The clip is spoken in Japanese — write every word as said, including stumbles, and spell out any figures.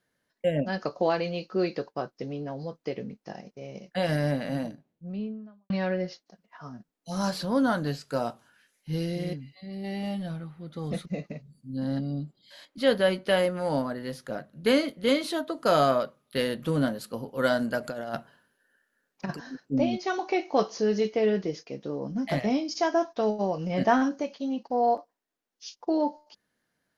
ええ、なんか壊れにくいとかってみんな思ってるみたいで、ええ、ええ。みんなマニュアルでしたね。はああ、そうなんですか。い。うへん。え、なるほど、そうですね。じゃあ大体もうあれですか。で、電車とかってどうなんですか、オランダからあ、ドイツに。電車も結構通じてるんですけど、なんかええ、電車だと値段的にこう、飛行機